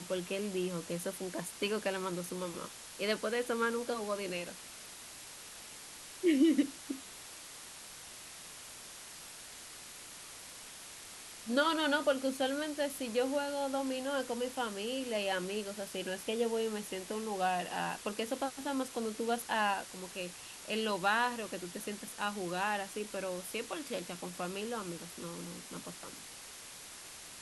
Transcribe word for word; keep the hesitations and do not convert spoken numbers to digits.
porque él dijo que eso fue un castigo que le mandó su mamá. Y después de eso más nunca hubo dinero. No, no, no, porque usualmente si yo juego dominó es con mi familia y amigos, así, no es que yo voy y me siento a un lugar, a- porque eso pasa más cuando tú vas a, como que en los barrios, que tú te sientes a jugar, así, pero si es por chelcha, con familia o amigos, no, no, no apostamos.